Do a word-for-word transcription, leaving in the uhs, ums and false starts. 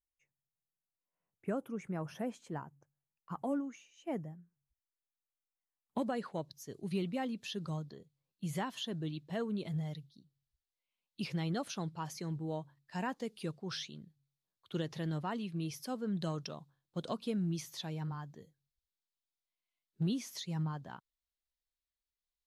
Piotruś miał sześć lat, a Oluś siedem. Obaj chłopcy uwielbiali przygody i zawsze byli pełni energii. Ich najnowszą pasją było karate Kyokushin, które trenowali w miejscowym dojo pod okiem mistrza Yamady. Mistrz Yamada